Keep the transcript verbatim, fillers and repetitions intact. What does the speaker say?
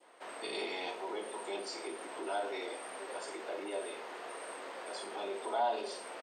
eh, Roberto Kelsi, el titular de, de la Secretaría de Nacional Electorales,